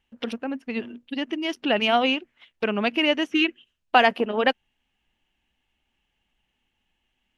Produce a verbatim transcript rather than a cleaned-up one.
perfectamente que yo, tú ya tenías planeado ir, pero no me querías decir para que no fuera